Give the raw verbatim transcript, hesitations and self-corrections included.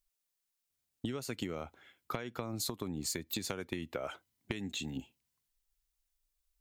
岩崎は会館外に設置されていたベンチに